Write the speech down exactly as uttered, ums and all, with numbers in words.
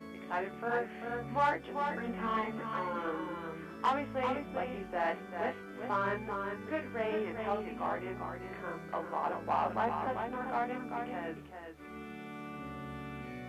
Excited for March, springtime. Um, obviously, like you said, with fun, good rain, and healthy gardens comes a lot of wildlife touch in our garden because